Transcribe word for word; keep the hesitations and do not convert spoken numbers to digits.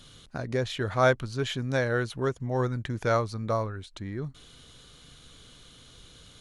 I guess your high position there is worth more than two thousand dollars to you.